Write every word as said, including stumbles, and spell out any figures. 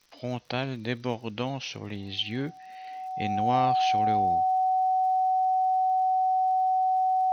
frontal débordant sur les yeux et noir sur le haut.